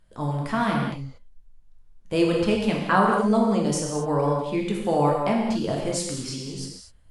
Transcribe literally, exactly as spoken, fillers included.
own kind. They would take him out of the loneliness of a world heretofore empty of his species,